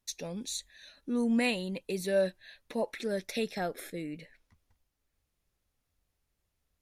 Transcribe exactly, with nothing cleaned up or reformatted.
Lo mein is a popular take-out food.